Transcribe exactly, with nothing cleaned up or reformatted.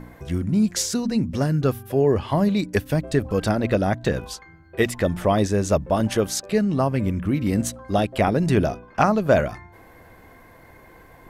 Unique soothing blend of four highly effective botanical actives. It comprises a bunch of skin-loving ingredients like calendula, aloe vera,